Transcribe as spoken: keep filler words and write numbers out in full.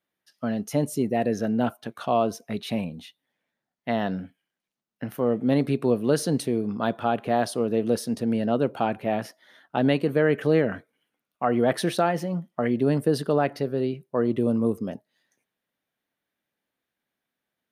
or an intensity that is enough to cause a change. And, and for many people who have listened to my podcast, or they've listened to me in other podcasts, I make it very clear. Are you exercising? Are you doing physical activity? Or are you doing movement?